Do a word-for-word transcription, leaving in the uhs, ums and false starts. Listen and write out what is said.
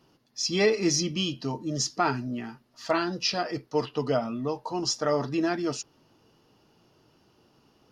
Si è esibito in Spagna, Francia e Portogallo con straordinario successo.